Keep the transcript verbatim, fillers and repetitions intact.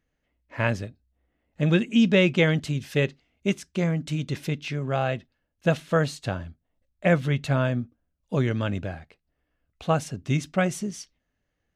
has it. And with eBay Guaranteed Fit, it's guaranteed to fit your ride the first time, every time, or your money back. Plus, at these prices,